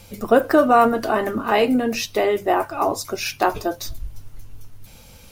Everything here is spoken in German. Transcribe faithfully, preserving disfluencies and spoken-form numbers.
Die Brücke war mit einem eigenen Stellwerk ausgestattet.